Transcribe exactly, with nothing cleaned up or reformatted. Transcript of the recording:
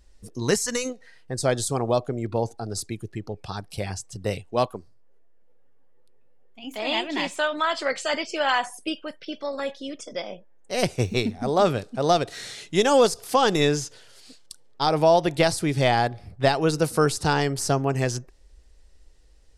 listening. And so I just want to welcome you both on the Speak with People podcast today. Welcome. Thanks for Thank having you us. so much. We're excited to uh, speak with people like you today. Hey, I love it. I love it. You know what's fun is, out of all the guests we've had, that was the first time someone has